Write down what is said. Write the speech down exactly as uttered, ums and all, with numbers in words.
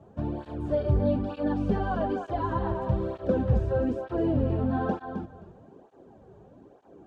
Ценники на все висят, только совесть пыльна.